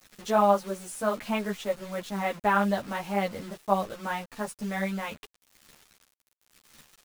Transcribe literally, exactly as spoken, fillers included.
jaws was a silk handkerchief in which I had bound up my head in default of my customary night.